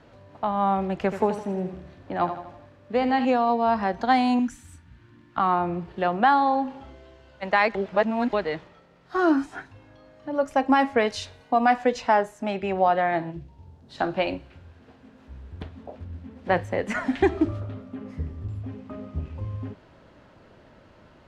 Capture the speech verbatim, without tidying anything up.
Um, ik heb voor zijn, you know, binnen hier, het drinks, um, little mel. En daar wat moet worden. Oh, it looks like my fridge. Well, my fridge has maybe water and champagne. That's it.